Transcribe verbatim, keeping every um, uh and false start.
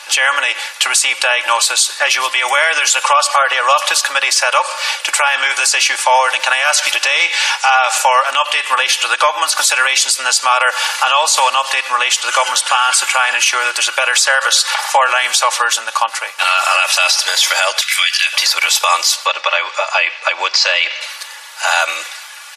Germany to receive diagnosis. As you will be aware, there's a cross-party Oireachtas committee set up to try and move this issue forward, and can I ask you today uh, for an update in relation to the government's considerations in this matter, and also an update in relation to the government's plans to try and ensure that there's a better service for Lyme sufferers in the country? Uh, I'll have to ask the Minister for Health to provide deputies with a response, but, but I, I, I would say um,